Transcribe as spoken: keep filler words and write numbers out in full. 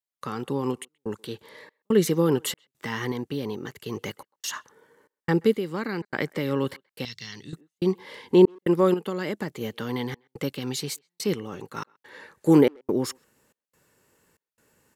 koskaan tuonut julki, olisi voinut selittää hänen pienimmätkin tekonsa. Hän piti varanta, ettei ollut henkeäkään yksin, niin en voinut olla epätietoinen hänen tekemisistä silloinkaan, kun en usko.